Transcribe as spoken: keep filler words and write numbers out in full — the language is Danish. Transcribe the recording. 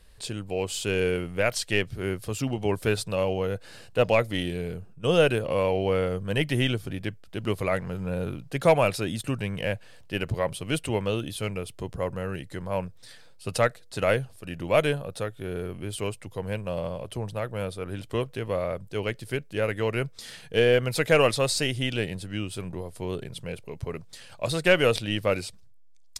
til vores øh, værtskab øh, for Super Bowl-festen, og øh, der bragte vi øh, noget af det, og, øh, men ikke det hele, fordi det, det blev for langt, men øh, det kommer altså i slutningen af dette program. Så hvis du var med i søndags på Proud Mary i København, så tak til dig, fordi du var det, og tak, øh, hvis du også du kom hen og, og tog en snak med os, eller hilse på. Det var, det var rigtig fedt, jeg der gjorde det. Øh, men så kan du altså også se hele interviewet, selvom du har fået en smagsprøve på det. Og så skal vi også lige faktisk